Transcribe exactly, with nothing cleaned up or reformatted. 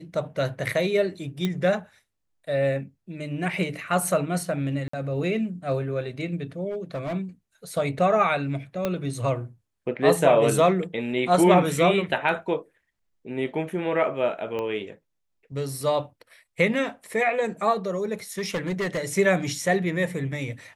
طب تخيل الجيل ده آه، من ناحية حصل مثلا من الأبوين أو الوالدين بتوعه، تمام، سيطرة على المحتوى اللي بيظهر له. كنت لسه أصبح هقول بيظهر لك له ان أصبح يكون بيظهر في له تحكم، ان يكون في مراقبة أبوية. بالظبط. هنا فعلا اقدر اقول لك السوشيال ميديا تاثيرها مش سلبي مية في المية،